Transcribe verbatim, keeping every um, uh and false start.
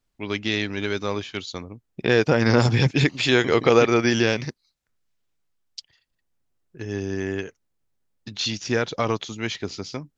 Bu da G yirmi ile vedalaşıyoruz sanırım. Evet aynen abi, yapacak bir şey yok. O kadar da değil yani. Ee, G T R R otuz beş kasası.